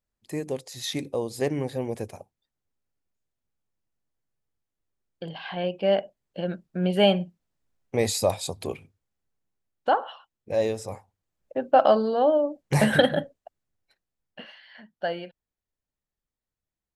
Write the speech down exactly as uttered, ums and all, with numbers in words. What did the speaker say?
تقدر تشيل أوزان من غير ما تتعب. الحاجة أم، ميزان. ماشي صح، شطور. صح. أيوة صح. إيه ده، الله. طيب.